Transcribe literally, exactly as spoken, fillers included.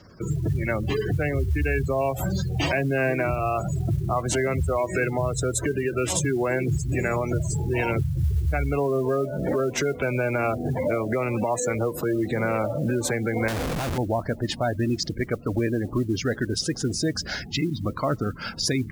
you know, get your thing with two days off, and then uh, obviously going to off day tomorrow. So it's good to get those two wins, you know, on this, you know, kind of middle of the road road trip, and then uh, you know, going into Boston, hopefully we can uh, do the same thing there. Michael Wacha pitched five innings to pick up the win and improve his record to six and six. James MacArthur saved